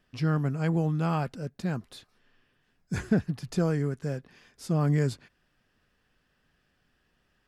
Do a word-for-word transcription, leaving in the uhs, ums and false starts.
German. I will not attempt to tell you what that song is.